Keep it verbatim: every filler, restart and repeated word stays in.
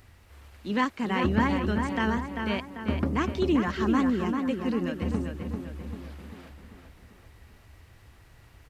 岩から岩へと伝わってナキリの浜にやってくるのです。